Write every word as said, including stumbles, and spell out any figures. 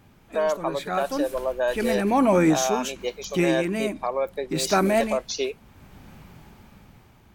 και έμενε μόνο ο Ιησούς και γίνει ισταμένη